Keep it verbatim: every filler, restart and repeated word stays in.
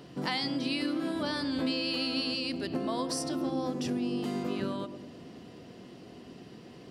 and you and me, but most of all dream you're